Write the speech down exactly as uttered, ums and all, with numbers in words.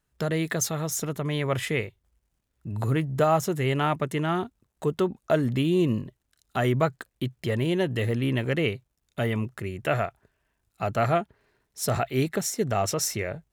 उत्तरैकसहस्रतमे वर्षे घुरिद्दाससेनापतिना कुतुब् अल् दीन् ऐबक् इत्यनेन देहलीनगरे अयं क्रीतः, अतः सः एकस्य दासस्य